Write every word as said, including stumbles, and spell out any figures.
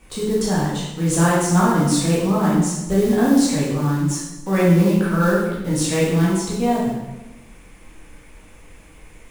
To the touch resides not in straight lines, but in unstraight lines, or in many curved and straight lines together.